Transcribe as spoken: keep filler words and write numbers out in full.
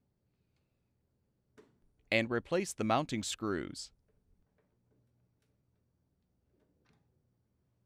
and replace the mounting screws.